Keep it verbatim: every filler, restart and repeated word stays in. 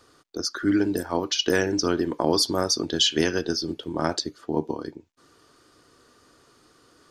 Das Kühlen der Hautstellen soll dem Ausmaß und der Schwere der Symptomatik vorbeugen.